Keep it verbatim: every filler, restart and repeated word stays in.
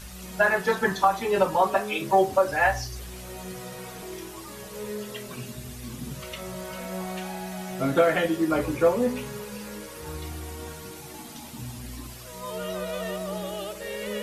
that have just been touching in the month of April possessed? I'm sorry, handing you my controller?